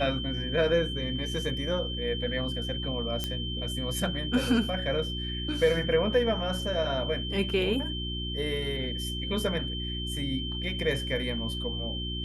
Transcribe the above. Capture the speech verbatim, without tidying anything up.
las necesidades en ese sentido, eh, tendríamos que hacer como lo hacen lastimosamente los pájaros. Pero mi pregunta iba más a, bueno, okay. una, eh, justamente, si, ¿qué crees que haríamos como